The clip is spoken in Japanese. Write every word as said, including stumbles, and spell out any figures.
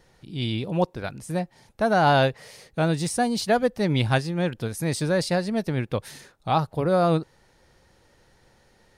思ってたんですね。ただあの実際に調べてみ始めるとですね、取材し始めてみると、あこれは